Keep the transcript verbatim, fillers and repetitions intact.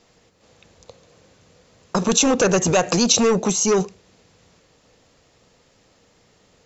а почему тогда тебя отличный укусил